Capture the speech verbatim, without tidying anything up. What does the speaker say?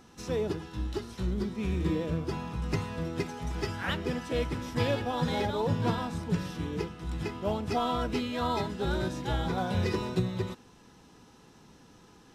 Sailing through the air. I'm gonna take a trip on that old gospel ship, going far beyond the sky.